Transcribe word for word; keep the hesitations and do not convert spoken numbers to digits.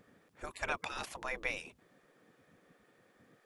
Who could it possibly be?